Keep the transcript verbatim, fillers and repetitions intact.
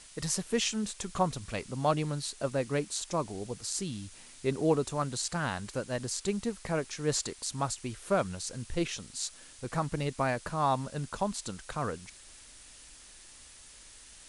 It is sufficient to contemplate the monuments of their great struggle with the sea in order to understand that their distinctive characteristics must be firmness and patience, accompanied by a calm and constant courage.